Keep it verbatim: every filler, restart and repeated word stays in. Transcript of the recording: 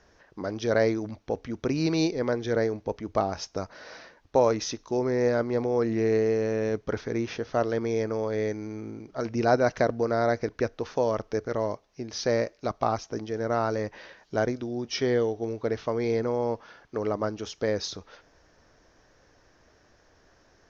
Mangerei un po' più primi e mangerei un po' più pasta. Poi, siccome a mia moglie preferisce farle meno, e mm, al di là della carbonara che è il piatto forte, però in sé la pasta in generale la riduce o comunque ne fa meno, non la mangio spesso.